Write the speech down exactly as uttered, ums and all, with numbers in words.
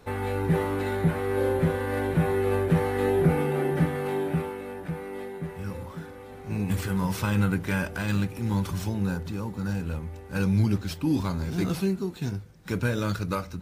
Ik vind het wel fijn dat ik uh, eindelijk iemand gevonden heb die ook een hele, hele moeilijke stoelgang heeft. Ja, dat vind ik ook, ja. Ik heb heel lang gedacht dat